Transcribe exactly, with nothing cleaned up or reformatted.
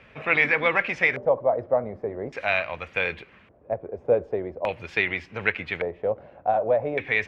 Brilliant. Well, Ricky's here to talk about his brand new series, uh, or the third, third series of the series, The Ricky Gervais Show, uh, where he appears